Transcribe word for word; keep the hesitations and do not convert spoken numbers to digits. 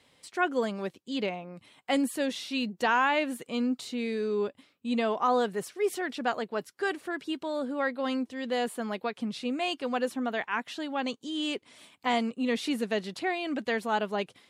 struggling with eating. And so she dives into, you know, all of this research about like what's good for people who are going through this and like what can she make and what does her mother actually want to eat. And, you know, she's a vegetarian, but there's a lot of like